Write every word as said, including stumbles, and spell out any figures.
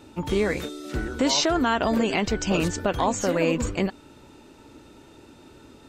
theory. This show not only entertains but also aids in